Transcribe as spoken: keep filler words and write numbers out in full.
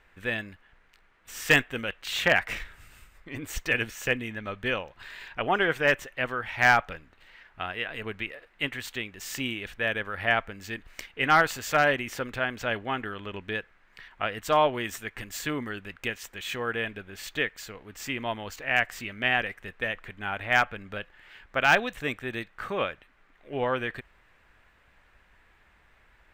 then sent them a check instead of sending them a bill. I wonder if that's ever happened. Uh, it, it would be interesting to see if that ever happens. It, in our society, sometimes I wonder a little bit. Uh, it's always the consumer that gets the short end of the stick, so it would seem almost axiomatic that that could not happen. But, but I would think that it could, or there could